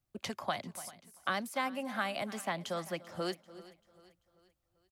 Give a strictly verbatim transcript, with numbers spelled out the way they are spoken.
to Quince. I'm snagging high-end essentials like cozy